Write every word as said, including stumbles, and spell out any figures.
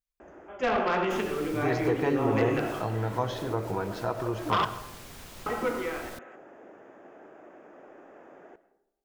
Des d'aquell moment, el negoci va començar a prosperar.